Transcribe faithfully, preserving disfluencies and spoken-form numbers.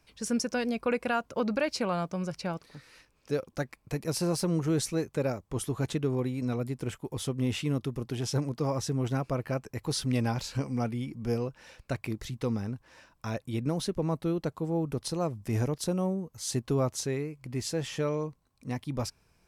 že jsem si to několikrát odbrečila na tom začátku. Tak teď asi zase můžu, jestli teda posluchači dovolí, naladit trošku osobnější notu, protože jsem u toho asi možná párkrát jako směnař mladý byl taky přítomen. A jednou si pamatuju takovou docela vyhrocenou situaci, kdy se šel nějaký bas